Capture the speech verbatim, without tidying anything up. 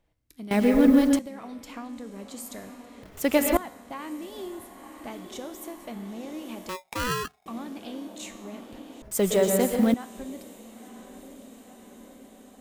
And everyone went to their own town to register. So guess what? That means that Joseph and Mary had to go on a trip. So Joseph went up from the